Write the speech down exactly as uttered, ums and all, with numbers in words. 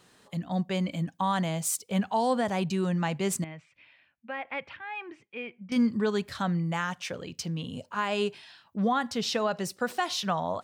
and open and honest in all that I do in my business. But at times it didn't really come naturally to me. I want to show up as professional